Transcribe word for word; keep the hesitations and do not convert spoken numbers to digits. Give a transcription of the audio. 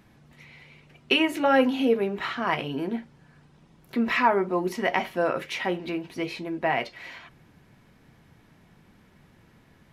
Is lying here in pain comparable to the effort of changing position in bed?